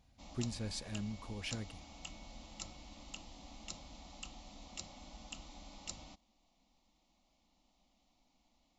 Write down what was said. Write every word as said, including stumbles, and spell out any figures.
Princess M. Khorshagi.